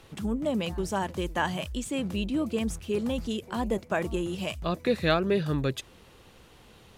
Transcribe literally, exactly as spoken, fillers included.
ढूंढने में गुजार देता है। इसे वीडियो गेम्स खेलने की आदत पड़ गई है। आपके ख्याल में हम बच्चों